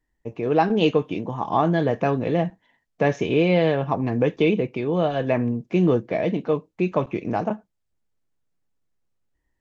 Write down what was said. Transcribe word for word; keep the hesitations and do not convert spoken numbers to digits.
kiểu lắng nghe câu chuyện của họ, nên là tao nghĩ là tao sẽ học ngành báo chí để kiểu ờ, làm cái người kể những câu cái câu chuyện đó đó.